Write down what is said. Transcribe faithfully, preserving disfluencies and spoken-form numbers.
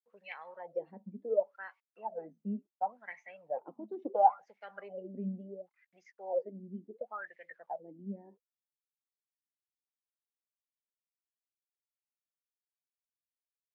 punya aura jahat gitu loh, Kak. Iya nggak sih? Kamu ngerasain nggak? Aku tuh suka suka merinding-merinding disco sendiri gitu kalau deket-deket sama dia.